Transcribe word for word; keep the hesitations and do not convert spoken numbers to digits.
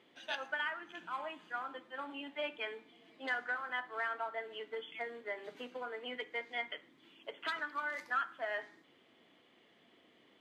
So, but I was just always drawn to fiddle music, and, you know, growing up around all them musicians and the people in the music business, it's, it's kind of hard not to